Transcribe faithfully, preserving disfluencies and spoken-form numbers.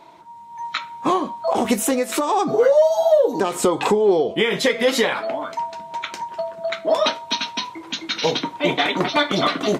Oh, I can sing a song! Ooh. That's so cool! Yeah, check this out! What? What? Oh, hey guys!